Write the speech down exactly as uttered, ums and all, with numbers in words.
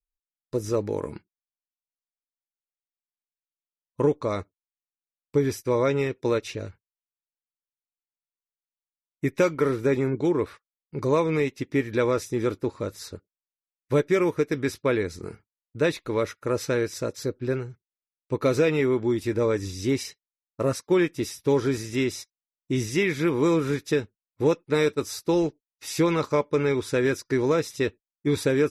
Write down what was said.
под забором. Рука. Повествование палача. Итак, гражданин Гуров, главное теперь для вас не вертухаться. Во-первых, это бесполезно. Дачка ваша красавица оцеплена. Показания вы будете давать здесь. Расколетесь тоже здесь. И здесь же выложите вот на этот стол все нахапанное у советской власти и у советского